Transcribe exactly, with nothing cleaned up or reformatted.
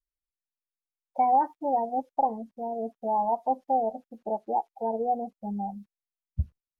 Cada ciudad de Francia deseaba poseer su propia Guardia Nacional.